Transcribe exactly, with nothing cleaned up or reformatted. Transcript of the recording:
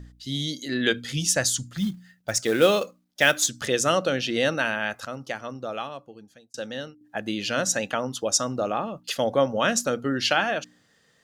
Puis le prix s'assouplit. Parce que là, quand tu présentes un G N à trente à quarante dollars pour une fin de semaine à des gens, cinquante à soixante dollars, qui font comme moi, c'est un peu cher.